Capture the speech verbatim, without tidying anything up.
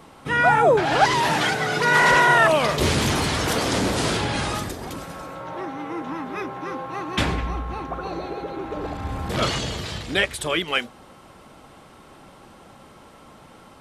Next time I'm